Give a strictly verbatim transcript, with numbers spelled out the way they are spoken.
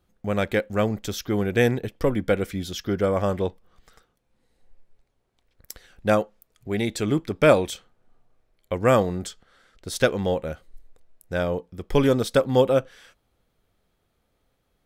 when I get round to screwing it in, it's probably better if you use a screwdriver handle. Now, we need to loop the belt around the stepper motor. Now, the pulley on the stepper motor,